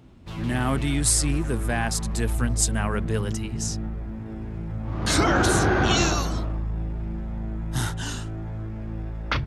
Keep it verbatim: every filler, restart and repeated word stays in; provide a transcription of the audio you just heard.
Now do you see the vast difference in our abilities? Curse you!